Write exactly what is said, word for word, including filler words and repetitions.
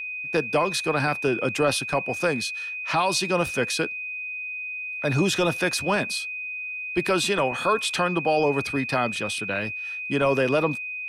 that Doug's going to have to address a couple things. How's he going to fix it? And who's going to fix Wentz? Because, you know, Hurts turned the ball over three times yesterday. You know, they let him